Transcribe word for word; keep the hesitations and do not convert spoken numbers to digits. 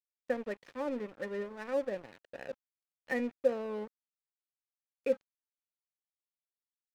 sounds like Tom didn't really allow them access. And so it's